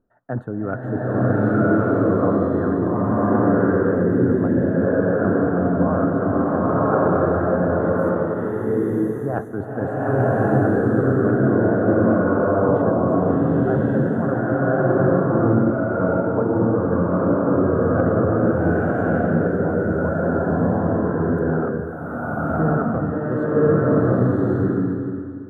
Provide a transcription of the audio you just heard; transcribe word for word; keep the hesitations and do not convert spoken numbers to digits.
until you actually go out and follow the everything. Like, yes, there's there's I